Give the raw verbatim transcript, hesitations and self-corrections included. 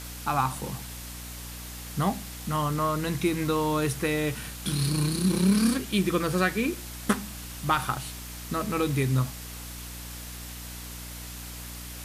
abajo. ¿No? No, no, no entiendo este... Y cuando estás aquí, bajas. No, no lo entiendo.